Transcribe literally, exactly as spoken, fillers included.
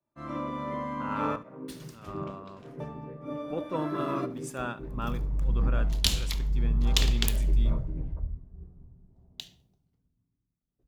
A potom by sa mali odohrať, respektíve niekedy medzi tým